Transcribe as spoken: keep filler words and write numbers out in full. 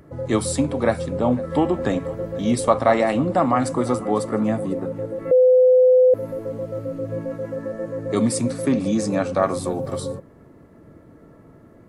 Eu sinto gratidão todo o tempo, e isso atrai ainda mais coisas boas para minha vida. Eu me sinto feliz em ajudar os outros.